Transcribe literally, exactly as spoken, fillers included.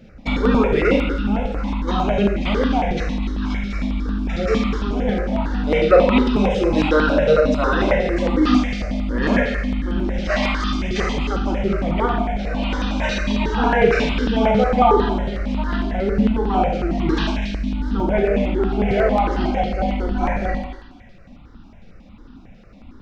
Oui, oui, oui. E capito come sono da alzare?